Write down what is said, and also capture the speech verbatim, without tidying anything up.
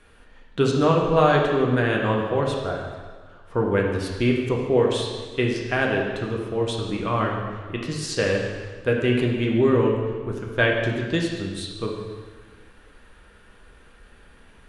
does not apply to a man on horseback, for when the speed of the horse is added to the force of the arm, it is said that they can be whirled with effect to the distance of